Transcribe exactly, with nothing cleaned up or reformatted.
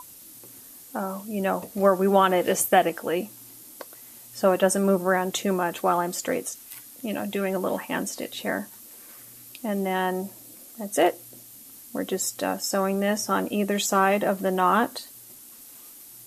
uh, you know, where we want it aesthetically. So it doesn't move around too much while I'm straight, you know, doing a little hand stitch here. And then that's it. We're just uh, sewing this on either side of the knot.